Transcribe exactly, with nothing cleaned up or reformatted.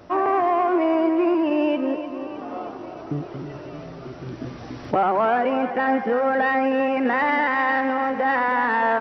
وورث سليمان